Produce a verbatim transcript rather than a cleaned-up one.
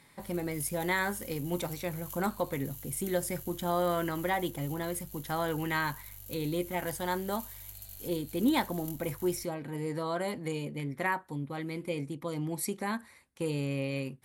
que me mencionás, eh, muchos de ellos no los conozco, pero los que sí los he escuchado nombrar y que alguna vez he escuchado alguna eh, letra resonando, eh, tenía como un prejuicio alrededor de- del trap, puntualmente del tipo de música que,